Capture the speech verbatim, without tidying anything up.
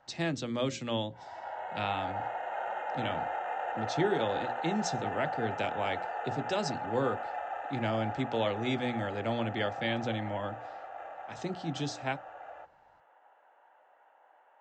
tense, emotional, um, you know, material into the record that, like, if it doesn't work, you know, and people are leaving or they don't want to be our fans anymore, I think you just have